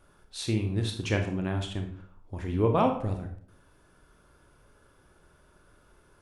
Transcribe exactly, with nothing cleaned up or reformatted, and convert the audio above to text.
Seeing this, the gentleman asked him, "What are you about, brother?"